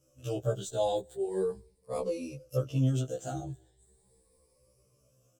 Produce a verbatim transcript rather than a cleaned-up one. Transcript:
dual-purpose dog for probably thirteen years at that time.